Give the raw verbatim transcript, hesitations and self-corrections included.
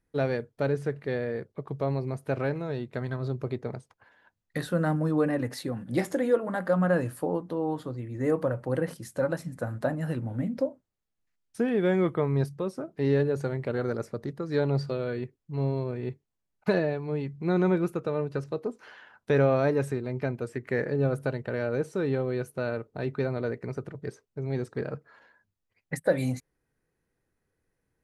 clave. Parece que ocupamos más terreno y caminamos un poquito más. Es una muy buena elección. ¿Ya has traído alguna cámara de fotos o de video para poder registrar las instantáneas del momento? Sí, vengo con mi esposa y ella se va a encargar de las fotitos. Yo no soy muy, eh, muy, no, no me gusta tomar muchas fotos, pero a ella sí le encanta, así que ella va a estar encargada de eso y yo voy a estar ahí cuidándola de que no se tropiece. Es muy descuidado. Está bien.